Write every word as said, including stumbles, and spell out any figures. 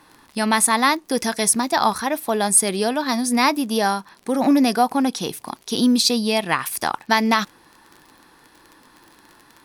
یا مثلا دو تا قسمت آخر فلان سریال رو هنوز ندیدی یا برو اونو نگاه کن و کیف کن، که این میشه یه رفتار. و نه